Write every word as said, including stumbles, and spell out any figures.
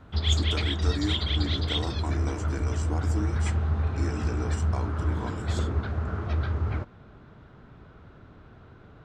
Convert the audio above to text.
Su territorio limitaba con los de los bártulos y el de los autrigones.